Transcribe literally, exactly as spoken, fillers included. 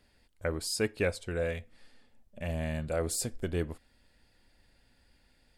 I was sick yesterday, and I was sick the day before.